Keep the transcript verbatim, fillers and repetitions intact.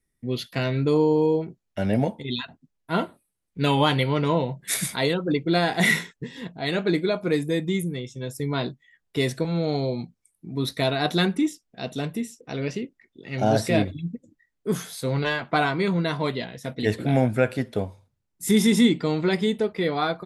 buscando ¿Anemo? el... ¿Ah? No, Anemo no. Hay una película, hay una película, pero es de Disney, si no estoy mal, que es como buscar Atlantis, Atlantis, algo así, en Ah, búsqueda de sí. Atlantis. Uf, son una, para mí es una joya esa Es como película. un flaquito. Sí, sí, sí, con un flaquito que va